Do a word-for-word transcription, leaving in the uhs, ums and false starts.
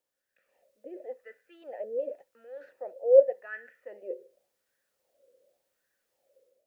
This is the scene I missed most from all the gun salute.